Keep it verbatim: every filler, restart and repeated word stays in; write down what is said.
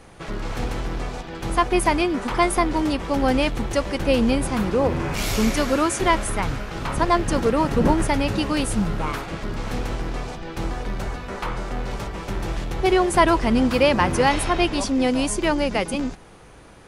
사패산은 북한산 국립공원의 북쪽 끝에 있는 산으로 동쪽으로 수락산, 서남쪽으로 도봉산에 끼고 있습니다. 회룡사로 가는 길에 마주한 사백이십 년의 수령을 가진